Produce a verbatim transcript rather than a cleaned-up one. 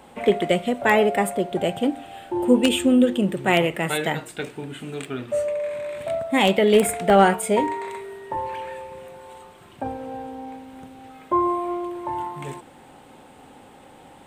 একটু দেখেন পায়ের কাজটা একটু দেখেন, খুবই সুন্দর কিন্তু পায়ের কাজটা, কাজটা খুবই সুন্দর করে দিয়েছে। হ্যাঁ, এটা লেস দেওয়া আছে,